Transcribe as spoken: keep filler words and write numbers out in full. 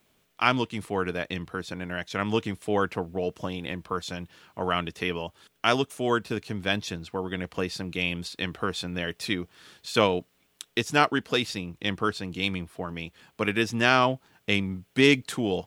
I'm looking forward to that in-person interaction. I'm looking forward to role-playing in person around a table. I look forward to the conventions where we're going to play some games in person there too. So it's not replacing in-person gaming for me, but it is now a big tool